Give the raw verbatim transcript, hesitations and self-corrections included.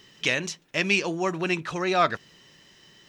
Emmy award-winning choreographer